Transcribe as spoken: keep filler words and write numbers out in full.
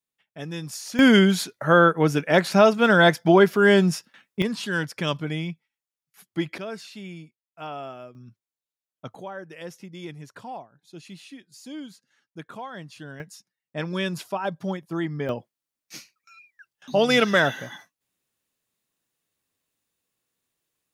and then sues her, was it ex-husband or ex-boyfriend's insurance company because she um, acquired the S T D in his car. So she sh- sues the car insurance and wins five point three mil. Only in America.